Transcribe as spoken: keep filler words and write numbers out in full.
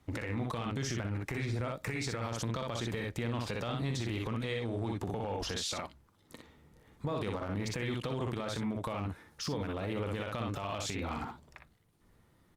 Junckerin mukaan pysyvän kriisirahaston kapasiteettia nostetaan ensi viikon E U-huippukokouksessa. Valtiovarainministeri Jutta Urpilaisen mukaan Suomella ei ole vielä kantaa asiaan.